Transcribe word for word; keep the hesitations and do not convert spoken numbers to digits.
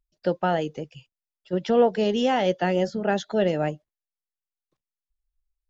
topa daiteke, txotxolokeria eta gezur asko ere bai.